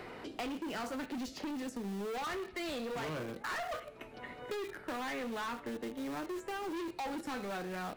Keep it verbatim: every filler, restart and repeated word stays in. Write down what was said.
anything else, if I could just change this one thing, like, what? I like cry and laughter thinking about this now. We always talk about it out.